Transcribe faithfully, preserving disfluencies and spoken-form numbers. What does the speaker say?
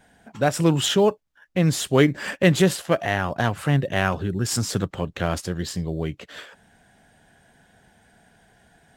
That's a little short and sweet. And just for Al, our friend Al, who listens to the podcast every single week,